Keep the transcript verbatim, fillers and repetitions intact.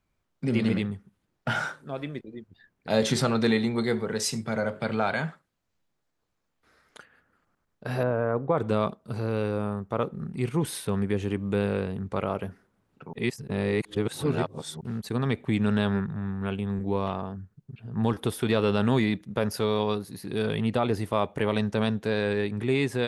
Dimmi, Dimmi, dimmi. dimmi. No, dimmi tu, dimmi. Eh, ci sono delle lingue che vorresti imparare a parlare? Eh, guarda, eh, para- il russo mi piacerebbe imparare. E- Russo. eh, il professore- Russo. Secondo me qui non è un- una lingua molto studiata da noi. Penso si- si- eh, in Italia si fa prevalentemente inglese